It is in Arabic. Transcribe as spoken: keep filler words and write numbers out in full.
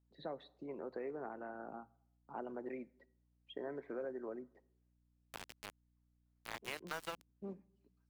تسعة وستين او تقريبا على على مدريد، مش هنعمل في بلد الوليد. وجهة نظر. مم.